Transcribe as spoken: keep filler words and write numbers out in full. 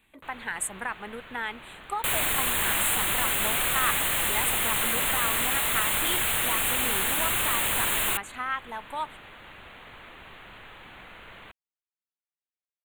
เป็นปัญหาสำหรับมนุษย์นั้นก็เป็นปัญหาสำหรับนกค่ะและสำหรับมนุษย์เราเนี่ยนะคะที่อยากจะอยู่ร่วมกันกับธรรมชาติแล้วก็